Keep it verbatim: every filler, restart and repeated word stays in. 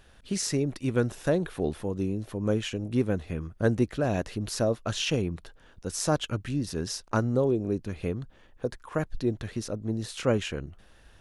He seemed even thankful for the information given him, and declared himself ashamed that such abuses, unknowingly to him, had crept into his administration.